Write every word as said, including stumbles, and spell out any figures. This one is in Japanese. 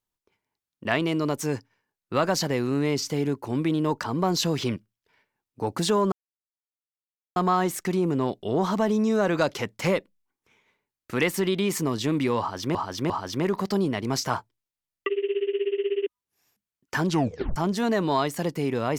来年の夏、我が社で運営しているコンビニの看板商品、極上生アイスクリームの大幅リニューアルが決定。プレスリリースの準備を始め始め始めることになりました。誕生さんじゅうねんも愛されているアイス